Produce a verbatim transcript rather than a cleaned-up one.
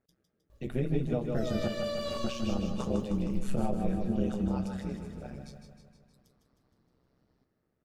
Ik weet niet welk percentage nationale begrotingen in fraude en onregelmatigheden verdwijnt.